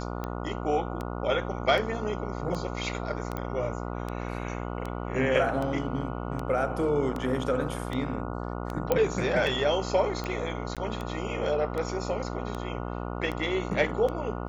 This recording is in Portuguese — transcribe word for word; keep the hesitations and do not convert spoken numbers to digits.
e coco. Olha como, vai vendo aí como ficou sofisticado esse negócio. É, um, pra, um, um prato de restaurante fino. Pois é, e é um só um escondidinho, era pra ser só um escondidinho. Peguei, aí como